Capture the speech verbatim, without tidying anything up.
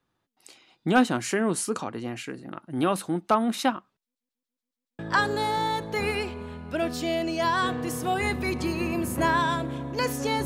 你要想深入思考这件事情啊，你要从当下。